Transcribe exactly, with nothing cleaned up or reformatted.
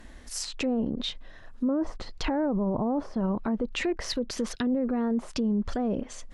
Strange, most terrible also, are the tricks which this underground steam plays.